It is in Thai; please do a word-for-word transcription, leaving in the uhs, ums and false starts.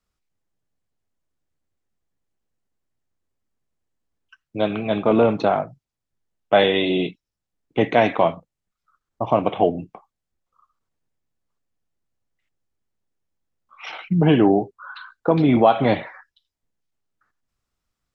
งั้นงั้นก็เริ่มจากไปใกล้ๆก่อนนครปฐมไม่รู้ก็มีวัดไง